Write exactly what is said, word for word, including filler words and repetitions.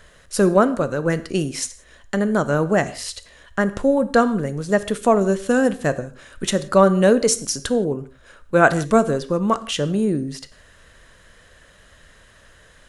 So one brother went east, and another west, and poor Dummling was left to follow the third feather, which had gone no distance at all, whereat his brothers were much amused.